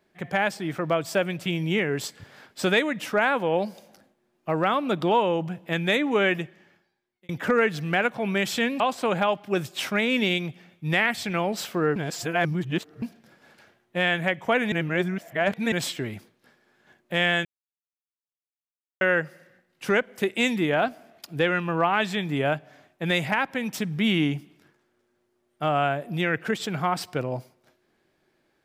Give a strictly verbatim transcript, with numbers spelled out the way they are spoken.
capacity for about seventeen years. So they would travel around the globe, and they would encourage medical missions, also help with training nationals for and had quite an ministry. And their trip to India, they were in Miraj, India, and they happened to be uh, near a Christian hospital.